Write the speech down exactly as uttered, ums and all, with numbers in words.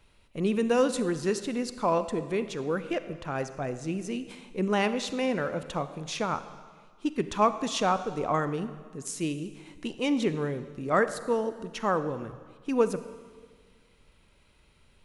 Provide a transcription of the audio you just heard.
And even those who resisted his call to adventure were hypnotized by his easy and lavish manner of talking shop. He could talk the shop of the army, the sea, the engine room, the art school, the charwoman. He was a